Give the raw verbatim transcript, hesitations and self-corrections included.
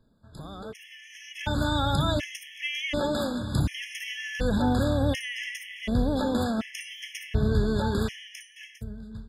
हरे